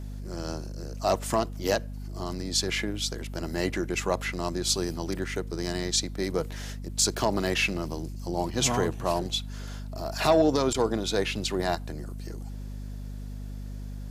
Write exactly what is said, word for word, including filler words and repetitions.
uh, out front yet on these issues. There's been a major disruption, obviously, in the leadership of the N double A C P, but it's a culmination of a, a long history long of problems. Uh, how will those organizations react, in your view?